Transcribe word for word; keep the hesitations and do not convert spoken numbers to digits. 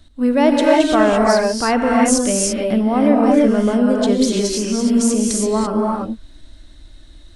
We read George Borrow's Bible in Spain and wandered with him among the gypsies to whom he seemed to belong.